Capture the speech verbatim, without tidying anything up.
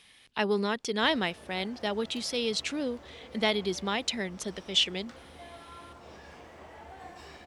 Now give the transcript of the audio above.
"I will not deny, my friend, that what you say is true, and that it is my turn," said the fisherman.